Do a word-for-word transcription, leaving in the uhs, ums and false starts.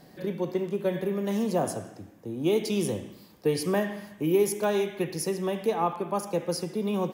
Putin की country में नहीं जा सकती। तो ये चीज़ है। तो इसमें ये इसका एक क्रिटिसिज्म है कि आपके पास कैपेसिटी नहीं होती